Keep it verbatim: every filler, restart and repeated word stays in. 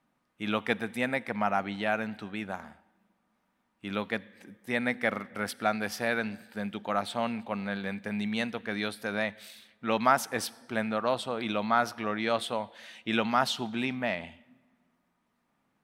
Y lo que te tiene que maravillar en tu vida y lo que tiene que resplandecer en, en tu corazón con el entendimiento que Dios te dé, lo más esplendoroso y lo más glorioso y lo más sublime